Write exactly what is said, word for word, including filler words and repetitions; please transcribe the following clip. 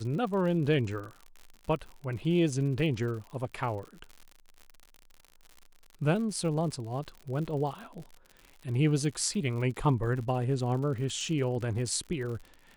is never in danger, but when he is in danger of a coward. Then Sir Launcelot went a while, and he was exceedingly cumbered by his armor, his shield, and his spear,